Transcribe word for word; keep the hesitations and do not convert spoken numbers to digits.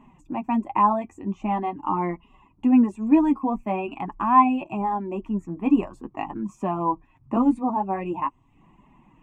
My friends Alex and Shannon are doing this really cool thing, and I am making some videos with them. So those will have already happened.